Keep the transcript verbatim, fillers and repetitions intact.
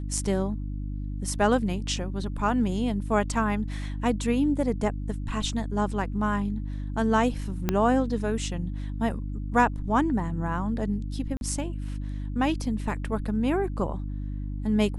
Still, the spell of nature was upon me, and for a time I dreamed that a depth of passionate love like mine, a life of loyal devotion, might wrap one man round and keep him safe, might in fact work a miracle, and make